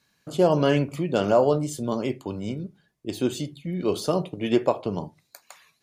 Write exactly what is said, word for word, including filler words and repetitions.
Entièrement inclus dans l'arrondissement éponyme et se situe au centre du département.